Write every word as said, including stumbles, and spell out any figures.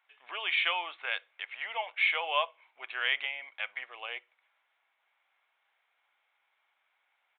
really shows that if you don't show up with your A game at Beaver Lake,